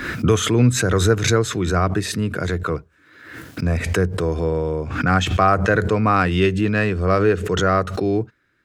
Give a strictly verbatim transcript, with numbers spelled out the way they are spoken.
Do slunce rozevřel svůj zápisník a řekl: Nechte toho, náš páter to má jedinej v hlavě v pořádku